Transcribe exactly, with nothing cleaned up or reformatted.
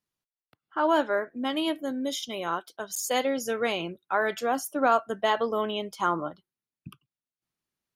However, many of the Mishnayot of Seder Zeraim are addressed throughout the Babylonian Talmud.